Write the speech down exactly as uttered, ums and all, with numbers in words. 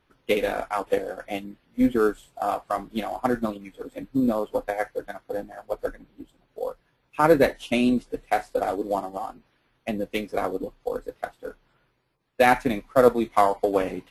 data out there and users uh, from, you know, one hundred million users, and who knows what the heck they're going to put in there and what they're going to be using it for. How does that change the tests that I would want to run and the things that I would look for as a tester? That's an incredibly powerful way